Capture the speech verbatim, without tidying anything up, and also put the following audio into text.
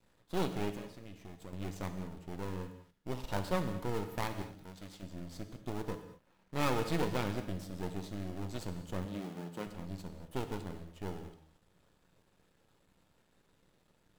所以我觉得在心理学专业上面，我觉得我好像能够发言的东西其实是不多的。那我基本上也是秉持着，就是我是什么专业，我的专长是什么，做多少研究，